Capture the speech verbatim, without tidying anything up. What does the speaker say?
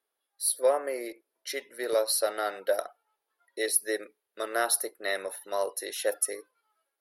Swami Chidvilasananda is the monastic name of Malti Shetty.